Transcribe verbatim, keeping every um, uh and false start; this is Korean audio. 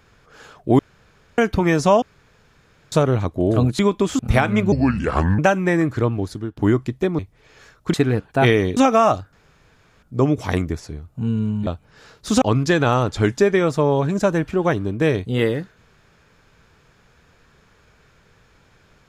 오해를 통해서 수사를 하고 그리고 또 수, 대한민국을 양단내는 그런 모습을 보였기 때문에 그리고 했다. 예, 수사가 너무 과잉됐어요. 음. 그러니까 수사 언제나 절제되어서 행사될 필요가 있는데 예.